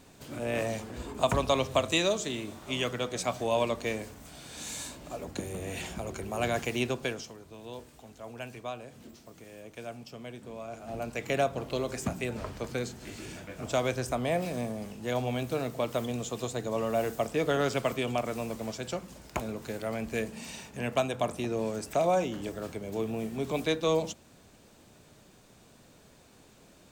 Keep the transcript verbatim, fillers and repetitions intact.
eh, afronta los partidos y, y yo creo que se ha jugado a lo que, a lo que, a lo que el Málaga ha querido, pero sobre todo contra un gran rival, ¿eh? Porque hay que dar mucho mérito a, a la Antequera por todo lo que está haciendo. Entonces, muchas veces también eh, llega un momento en el cual también nosotros hay que valorar el partido. Creo que es el partido más redondo que hemos hecho, en lo que realmente en el plan de partido estaba, y yo creo que me voy muy, muy contento.